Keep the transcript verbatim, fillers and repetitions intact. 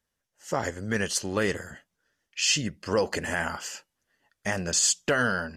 Five minutes later, she broke in half, and the stern